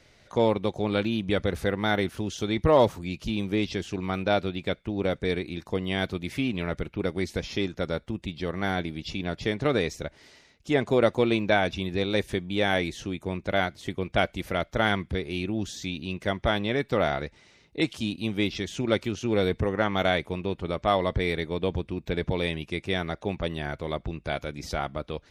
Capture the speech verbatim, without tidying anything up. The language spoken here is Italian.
Accordo con la Libia per fermare il flusso dei profughi, chi invece sul mandato di cattura per il cognato di Fini, un'apertura questa scelta da tutti i giornali vicino al centrodestra, chi ancora con le indagini dell'F B I sui, contra- sui contatti fra Trump e i russi in campagna elettorale e chi invece sulla chiusura del programma Rai condotto da Paola Perego dopo tutte le polemiche che hanno accompagnato la puntata di sabato.